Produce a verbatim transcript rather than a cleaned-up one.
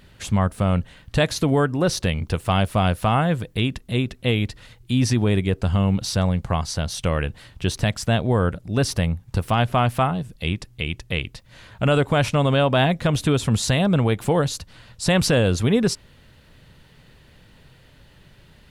smartphone, text the word listing to five five five, eight eight eight. Easy way to get the home selling process started. Just text that word listing to five five five, eight eight eight. Another question on the mailbag comes to us from Sam in Wake Forest. Sam says, we need to